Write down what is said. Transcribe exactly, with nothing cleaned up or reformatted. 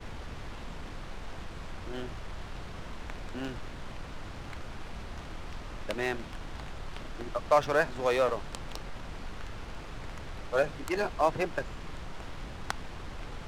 مم. مم. تمام. بنقطع شرايح صغيرة. شرايح كبيرة اه فهمتك.